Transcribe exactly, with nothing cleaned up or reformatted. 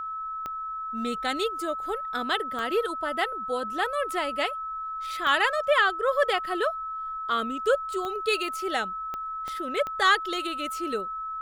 Mechanic যখন আমার গাড়ির উপাদান বদলানোর জায়গায় সারানোতে আগ্রহ দেখাল, আমি তো চমকে গেছিলাম। শুনে তাক লেগে গেছিল!